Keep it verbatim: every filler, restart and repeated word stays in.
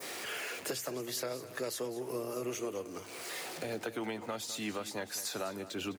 Te stanowiska są różnorodne. Takie umiejętności właśnie jak strzelanie czy rzut